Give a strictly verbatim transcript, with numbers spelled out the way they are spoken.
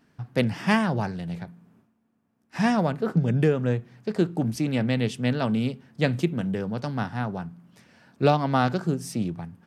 เป็นห้าวันเลยนะครับห้าวันก็คือเหมือนเดิมเลยก็คือกลุ่ม Senior Management เหล่านี้ยังคิดเหมือนเดิมว่าต้องมาห้าวันลองเอามาก็คือสี่วัน